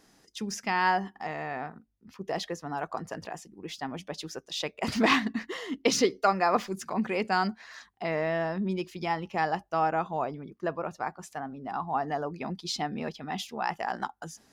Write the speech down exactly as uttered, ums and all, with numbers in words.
csúszkál, futás közben arra koncentrálsz, hogy úristen, most becsúszott a seggedbe, és egy tangába futsz konkrétan. Mindig figyelni kellett arra, hogy mondjuk leborotválkoztál mindenhol, ne logjon ki semmi, hogyha menstruáltál, na, az